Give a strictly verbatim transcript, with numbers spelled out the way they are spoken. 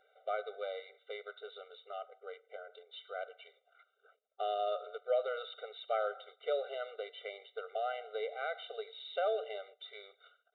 By the way, favoritism is not a great parenting strategy. Uh, the brothers conspire to kill him. They change their mind. They actually sell him to